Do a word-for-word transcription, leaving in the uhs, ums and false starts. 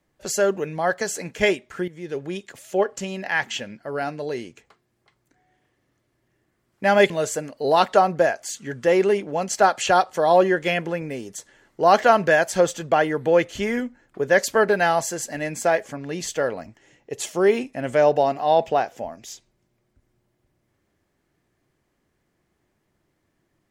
Episode when Marcus and Kate preview the Week fourteen action around the league. Now make listen, Locked On Bets, your daily one-stop shop for all your gambling needs. Locked On Bets, hosted by your boy Q, with expert analysis and insight from Lee Sterling. It's free and available on all platforms.